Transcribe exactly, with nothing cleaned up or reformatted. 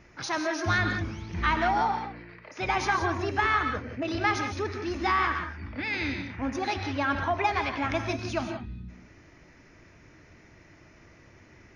Cherche à me joindre. Allô? C'est l'agent Rosie Barbe, mais l'image est toute bizarre. Hmm, on dirait qu'il y a un problème avec la réception.